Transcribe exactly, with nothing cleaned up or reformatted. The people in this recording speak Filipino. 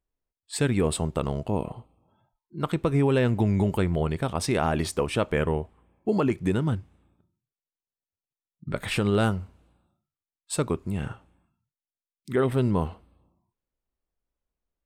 Seryosong tanong ko. Nakipaghiwalay ang Gunggong kay Monica kasi aalis daw siya pero bumalik din naman. Bakasyon lang. Sagot niya. Girlfriend mo?